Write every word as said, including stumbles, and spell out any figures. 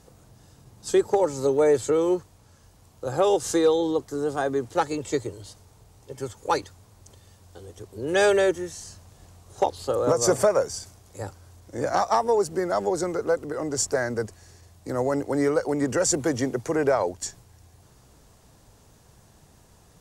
Three quarters of the way through, the whole field looked as if I'd been plucking chickens. It was white, and they took no notice whatsoever. Lots of feathers. Yeah. Yeah. I've always been. I've always under, let me understand that, you know, when when you let, when you dress a pigeon to put it out,